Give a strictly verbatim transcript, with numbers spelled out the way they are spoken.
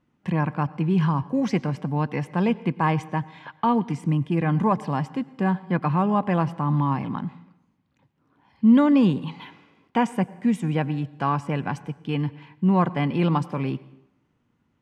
Patriarkaatti vihaa kuusitoistavuotiaasta lettipäistä autismin kirjon ruotsalaistyttöä, joka haluaa pelastaa maailman. No niin, tässä kysyjä viittaa selvästikin nuorten ilmastoliikkeeseen